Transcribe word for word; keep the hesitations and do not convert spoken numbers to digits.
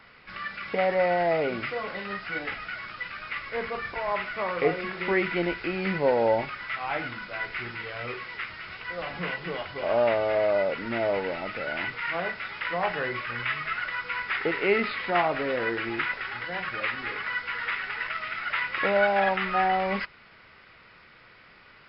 Kidding. So innocent. It's a prom car. It's freaking evil. I need that video. uh, no, Walter. Why it's strawberry thing? It is strawberry. Exactly, I need it. Well, mouse.